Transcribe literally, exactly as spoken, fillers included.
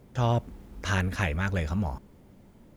ชอบทานไข่มากเลยครับหมอ